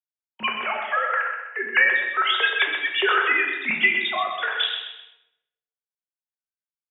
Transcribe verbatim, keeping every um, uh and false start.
Advanced Persistent Security is seeking sponsors.